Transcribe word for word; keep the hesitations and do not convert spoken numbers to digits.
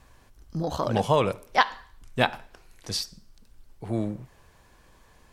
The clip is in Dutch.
Mongolen. Mongolen? Ja. Ja, dus hoe